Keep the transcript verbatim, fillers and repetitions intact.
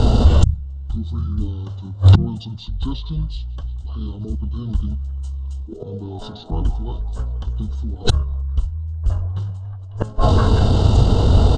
Feel free uh, to throw in some suggestions. Hey, I'm open to anything. And uh, subscribe if you like. Thank you for watching.